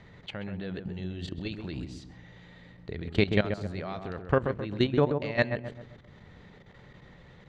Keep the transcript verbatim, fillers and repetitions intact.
Alternative News Weeklies. David Cay Johnston is the author of Perfectly Legal and